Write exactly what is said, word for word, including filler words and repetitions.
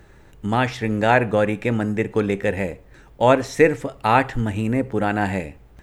माँ श्रृंगार गौरी के मंदिर को लेकर है और सिर्फ आठ महीने पुराना है।